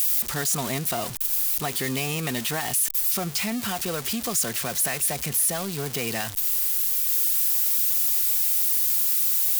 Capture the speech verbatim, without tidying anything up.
Personal info, like your name and address, from ten popular people search websites that could sell your data.